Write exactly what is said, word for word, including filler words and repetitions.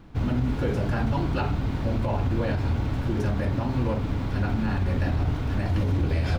มันเกิดจากการต้องปรับองค์กรด้วยครับคือจำเป็นต้องลดพนักงานในแต่ละแผนกลงอยู่แล้ว